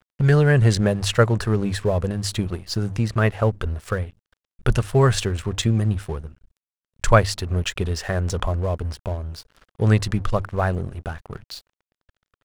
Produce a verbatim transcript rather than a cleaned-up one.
Miller and his men struggled to release Robin and Stooley so that these might help in the fray, but the Foresters were too many for them. Twice did Much get his hands upon Robin's bonds, only to be plucked violently backwards.